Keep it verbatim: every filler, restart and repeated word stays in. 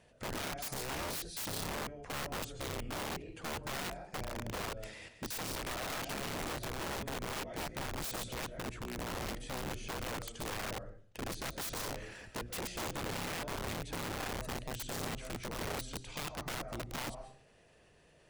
Perhaps the analysis of real problems are mediated toward that, and uh, it's just the rationale is a really good idea. This is which we want to show us to our to this episode. The addition to the tonight, thank you so much for joining us to talk about the